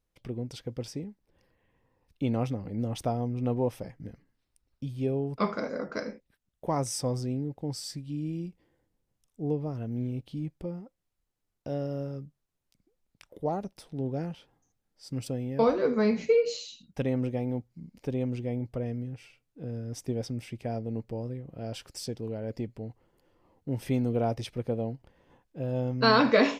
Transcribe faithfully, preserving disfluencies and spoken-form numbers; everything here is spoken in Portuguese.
perguntas que apareciam. E nós não, e nós estávamos na boa fé mesmo. E eu, Ok, ok. quase sozinho, consegui levar a minha equipa a quarto lugar, se não estou em erro. Olha, bem fixe. Teríamos ganho, teríamos ganho prémios uh, se tivéssemos ficado no pódio. Acho que o terceiro lugar é tipo um fino grátis para cada um. Um, Ah, ok.